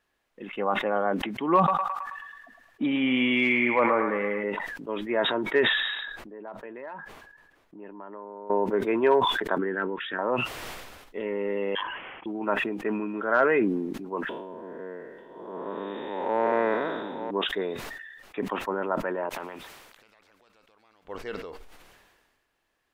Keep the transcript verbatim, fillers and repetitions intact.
el que va a ser ahora el título. Y bueno, de, dos días antes de la pelea, mi hermano pequeño, que también era boxeador, eh, tuvo un accidente muy, muy grave y, y bueno, tuvimos que, que posponer la pelea también. ¿Qué tal se encuentra tu hermano, por cierto?